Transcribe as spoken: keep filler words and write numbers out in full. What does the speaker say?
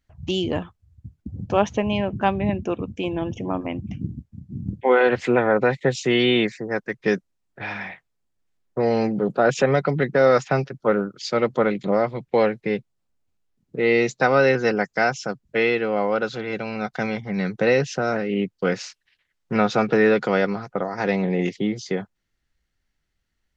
Diga, ¿tú has tenido cambios en tu rutina últimamente? Pues la verdad es que sí, fíjate que ay, como pa- se me ha complicado bastante por, solo por el trabajo, porque eh, estaba desde la casa, pero ahora surgieron unos cambios en la empresa y pues nos han pedido que vayamos a trabajar en el edificio.